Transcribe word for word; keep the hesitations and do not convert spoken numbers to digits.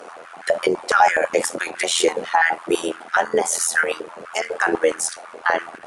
The entire expedition had been unnecessary, ill-conceived, and